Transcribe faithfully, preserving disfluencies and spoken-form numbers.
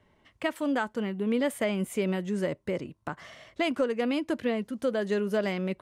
che ha fondato nel duemilasei insieme a Giuseppe Rippa. Lei in collegamento prima di tutto da Gerusalemme,